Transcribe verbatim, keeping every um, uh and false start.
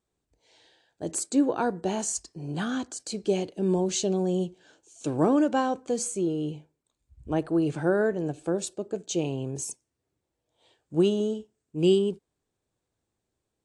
Let's do our best not to get emotionally thrown about the sea, like we've heard in the first book of James. We need